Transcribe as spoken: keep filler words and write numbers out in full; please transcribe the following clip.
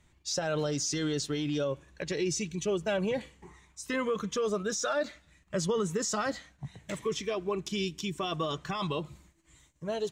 satellite, Sirius radio. Got your A C controls down here. Steering wheel controls on this side, as well as this side. And of course, you got one key, key fob uh, combo. And that is